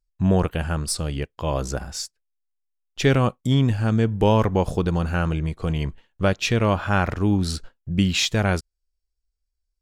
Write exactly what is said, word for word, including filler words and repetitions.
مرغ همسایه قاز است. چرا این همه بار با خودمان حمل می کنیم و چرا هر روز بیشتر از